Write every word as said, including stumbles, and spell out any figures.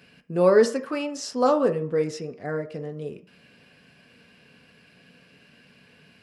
Nor is the Queen slow in embracing Eric and Anit.